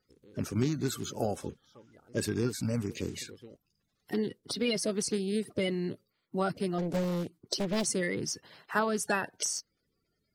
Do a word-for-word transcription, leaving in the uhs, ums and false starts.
And for me, this was awful, as it is in every case. And Tobias, obviously, you've been working on the T V series. How has that